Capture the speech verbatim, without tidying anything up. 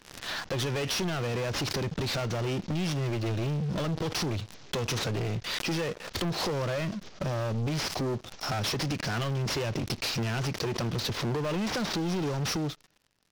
Takže väčšina veriacich, ktorí prichádzali, nič nevideli, len počuli to, čo sa deje. Čiže v tom chóre e, biskup a všetci tí kanovníci a tí, tí kňazi, ktorí tam proste fungovali, oni tam slúžili omšu